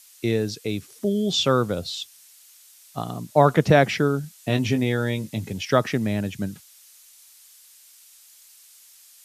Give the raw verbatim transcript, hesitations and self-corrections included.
is a full service um, architecture, engineering, and construction management